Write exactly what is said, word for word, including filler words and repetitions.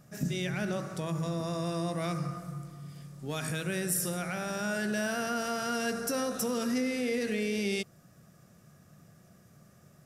على الطهارة واحرص على التطهير